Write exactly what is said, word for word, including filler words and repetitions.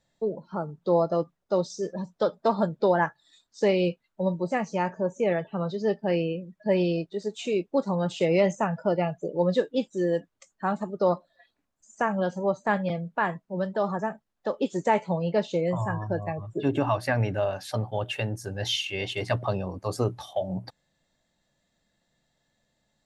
不很多都都是都都很多啦，所以我们不像其他科系的人，他们就是可以可以就是去不同的学院上课这样子，我们就一直好像差不多上了差不多三年半，我们都好像都一直在同一个学院上课这样子，哦、就就好像你的生活圈子的学学校朋友都是同。